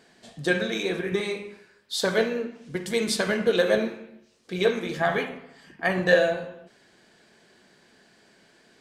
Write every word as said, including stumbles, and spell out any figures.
Generally every day seven between seven to eleven p m we have it, and uh,